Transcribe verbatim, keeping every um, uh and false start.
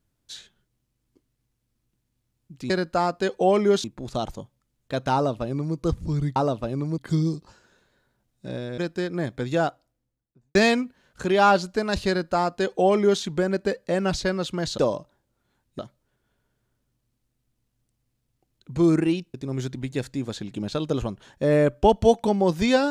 Τι χαιρετάτε όλοι όσοι που θα έρθω. Κατάλαβα, είναι μεταφορικά. Κατάλαβα, είναι μεταφορικά. Ε, ναι, παιδιά, δεν χρειάζεται να χαιρετάτε όλοι όσοι μπαίνετε ένας-ένας μέσα. Το. Μπορείτε, γιατί νομίζω ότι μπήκε αυτή η βασιλική μέσα, αλλά τέλος πάντων. Ε, πω πω κομμωδία.